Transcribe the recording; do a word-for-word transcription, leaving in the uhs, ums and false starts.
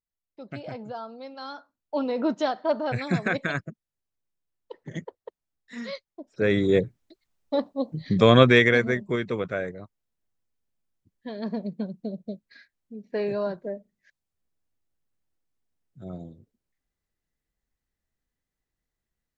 क्योंकि एग्जाम में ना उन्हें कुछ आता था ना हमें। सही है। दोनों देख रहे थे कि कोई तो बताएगा। सही बात है। हाँ।